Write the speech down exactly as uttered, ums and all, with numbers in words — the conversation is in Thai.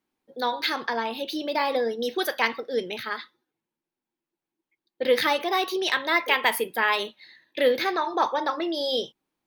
น้องทำอะไรให้พี่ไม่ได้เลย มีผู้จัดการคนอื่นไหมคะ? หรือใครก็ได้ที่มีอำนาจการตัดสินใจ หรือถ้าน้องบอกว่าน้องไม่มี